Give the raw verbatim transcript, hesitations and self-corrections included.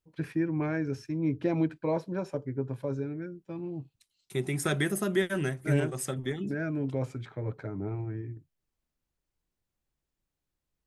eu prefiro mais, assim, e quem é muito próximo já sabe o que que eu tô fazendo mesmo, então não, Quem tem que saber, tá sabendo, né? Quem não é, tá sabendo, é, não gosto de colocar, não, e